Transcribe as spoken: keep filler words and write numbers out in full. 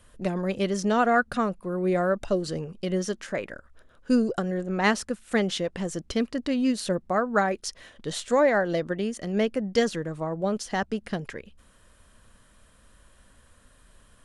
Montgomery, it is not our conqueror we are opposing. It is a traitor, who, under the mask of friendship, has attempted to usurp our rights, destroy our liberties, and make a desert of our once happy country.